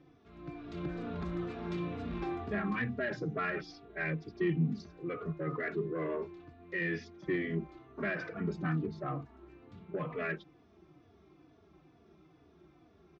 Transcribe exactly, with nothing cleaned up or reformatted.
Yeah, my best advice uh, to students looking for a graduate role is to first understand yourself. What drives